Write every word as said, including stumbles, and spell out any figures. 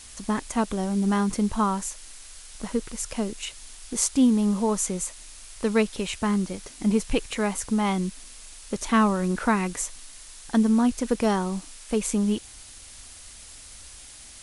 of that tableau in the mountain pass, the hopeless coach, the steaming horses, the rakish bandit and his picturesque men, the towering crags, and the might of a girl facing the